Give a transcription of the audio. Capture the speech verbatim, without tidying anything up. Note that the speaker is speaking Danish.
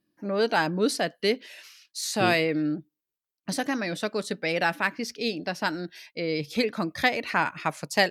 noget, der er modsat det. Så... Mm. Øhm, Og så kan man jo så gå tilbage. Der er faktisk en, der sådan øh, helt konkret har, har fortalt